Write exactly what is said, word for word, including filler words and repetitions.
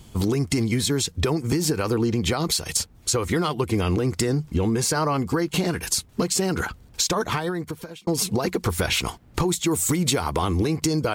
LinkedIn users don't visit other leading job sites. So if you're not looking on LinkedIn, you'll miss out on great candidates like Sandra. Start hiring professionals like a professional. Post your free job on linkedin dot